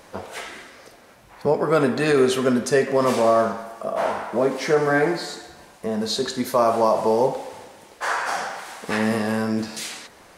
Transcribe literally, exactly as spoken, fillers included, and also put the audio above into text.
So what we're going to do is we're going to take one of our uh, white trim rings and a sixty-five watt bulb, and